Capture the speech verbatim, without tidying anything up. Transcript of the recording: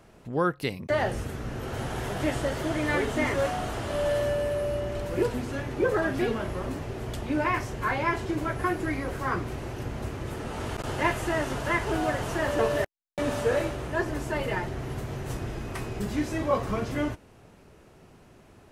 working. Yes. It just says forty-nine cents. You, you heard me. You asked. I asked you what country you're from. That says exactly what it says up there. What did you say? It doesn't say that. Did you say what country?